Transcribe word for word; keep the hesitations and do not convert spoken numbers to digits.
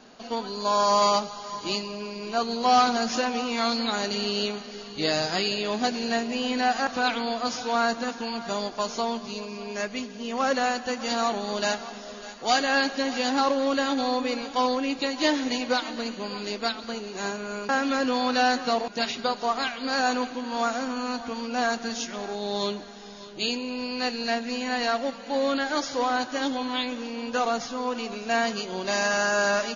اللَّهَ إِنَّ اللَّهَ سَمِيعٌ عَلِيمٌ يَا أَيُّهَا الَّذِينَ ارْفَعُوا أَصْوَاتَكُمْ فَوْقَ صَوْتِ النَّبِيِّ وَلَا تَجْهَرُوا لَهُ ولا تجهروا له بالقول كجهر بعضكم لبعض أن تآمنوا لا تحبط أعمالكم وأنتم لا تشعرون إن الذين يغضون أصواتهم عند رسول الله أولئك